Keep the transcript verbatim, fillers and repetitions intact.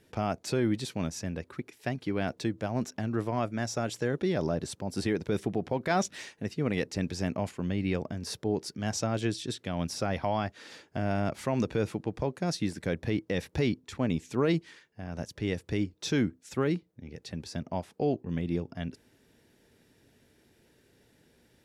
Part two, we just want to send a quick thank you out to Balance and Revive Massage Therapy, our latest sponsors here at the Perth Football Podcast. And if you want to get ten percent off remedial and sports massages, just go and say hi uh, from the Perth Football Podcast. Use the code P F P twenty-three. Uh, that's P F P twenty-three. And you get ten percent off all remedial and